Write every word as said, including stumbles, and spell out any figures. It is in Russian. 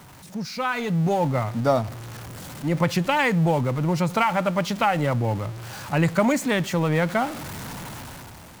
Вкушает Бога. Да. Не почитает Бога, потому что страх — это почитание Бога. А легкомыслие человека